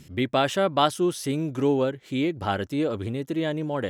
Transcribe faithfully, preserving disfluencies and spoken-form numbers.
बिपाशा बासू सिंग ग्रोवर ही एक भारतीय अभिनेत्री आनी मॉडेल.